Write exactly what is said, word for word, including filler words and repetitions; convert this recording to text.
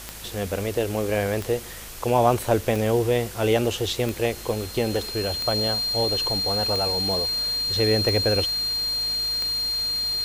Si me permites, muy brevemente, ¿cómo avanza el P N V aliándose siempre con quien quieren destruir a España o descomponerla de algún modo? Es evidente que Pedro